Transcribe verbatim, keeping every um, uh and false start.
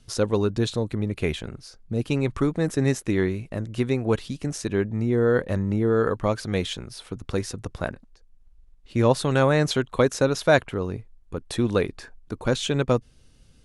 several additional communications, making improvements in his theory and giving what he considered nearer and nearer approximations for the place of the planet. He also now answered quite satisfactorily, but too late, the question about